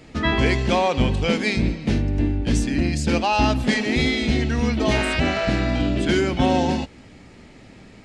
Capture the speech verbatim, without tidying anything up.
Et quand notre vie ici sera finie, nous danserons sûrement.